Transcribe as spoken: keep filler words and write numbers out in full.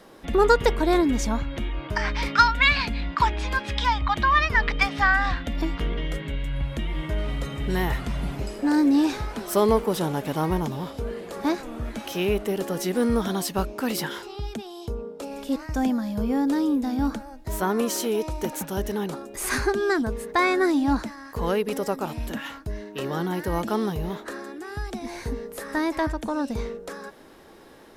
戻ってこれるんでしょ？あ、ごめん、こっちの付き合い断れなくてさ。え？ねえ。何？その子じゃなきゃダメなの？え？聞いてると自分の話ばっかりじゃん。きっと今余裕ないんだよ。寂しいって伝えてないの？そんなの伝えないよ。恋人だからって言わないと分かんないよ。伝えたところで